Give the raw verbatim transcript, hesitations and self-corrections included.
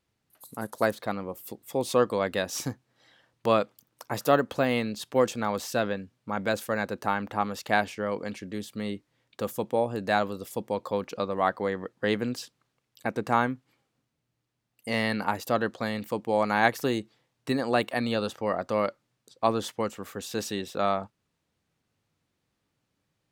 like life's kind of a f- full circle, I guess. But I started playing sports when I was seven. My best friend at the time, Thomas Castro, introduced me to football. His dad was the football coach of the Rockaway Ravens at the time. And I started playing football, and I actually didn't like any other sport. I thought other sports were for sissies. Uh,